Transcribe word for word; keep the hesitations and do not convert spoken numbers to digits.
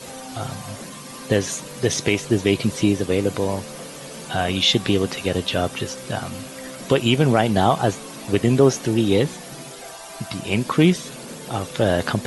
um, there's there's space, there's vacancies available. Uh, you should be able to get a job. Just, um, but even right now, as within those three years, the increase of uh, companies